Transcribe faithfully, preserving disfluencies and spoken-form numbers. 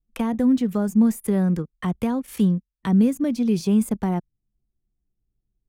cada um de vós mostrando, até ao fim, a mesma diligência para